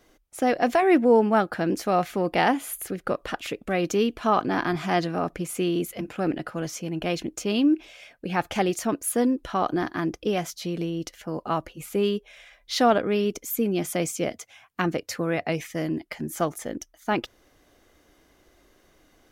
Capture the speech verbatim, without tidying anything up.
So a very warm welcome to our four guests. We've got Patrick Brady, partner and head of R P C's Employment Equality and Engagement team. We have Kelly Thompson, partner and E S G lead for R P C, Charlotte Reed, senior associate, and Victoria Othen, consultant. Thank you.